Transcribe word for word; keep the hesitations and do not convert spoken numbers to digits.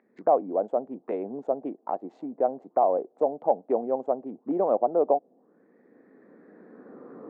一道议员选举、地方选举，也是四天一道的总统中央选举，你拢会烦恼讲。